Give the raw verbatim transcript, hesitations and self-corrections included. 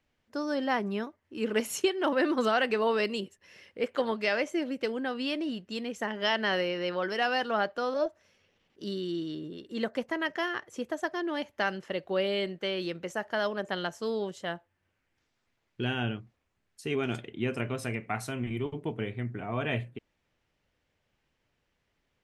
todo el año y recién nos vemos ahora que vos venís. Es como que a veces, viste, uno viene y tiene esas ganas de, de volver a verlos a todos y, y los que están acá, si estás acá no es tan frecuente y empezás cada una está en la suya. Claro. Sí, bueno, y otra cosa que pasó en mi grupo, por ejemplo, ahora es